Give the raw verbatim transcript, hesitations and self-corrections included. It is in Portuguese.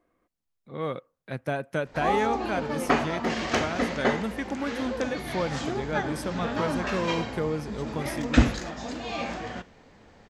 Ô, é, tá, tá, tá eu, cara, desse jeito aqui quase, velho. Eu não fico muito no telefone, tá ligado? Isso é uma coisa que eu, que eu, eu consigo